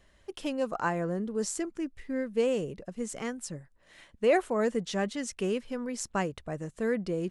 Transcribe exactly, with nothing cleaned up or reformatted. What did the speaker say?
The King of Ireland was simply purveyed of his answer. Therefore the judges gave him respite by the third day